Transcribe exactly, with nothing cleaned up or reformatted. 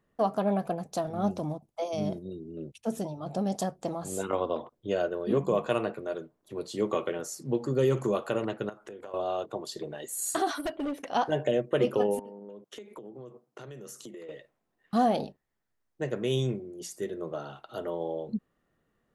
わからなくなっちゃううん。なと思っうんて、うんうん。一つにまとめちゃってます。なるほど。いや、でもよくわうん。からなくなる気持ちよくわかります。僕がよくわからなくなってる側かもしれないであ、す。本当ですか。あ、なんかやっぱり生活。こう、結構僕もための好きで、はい。なんかメインにしてるのが、あの、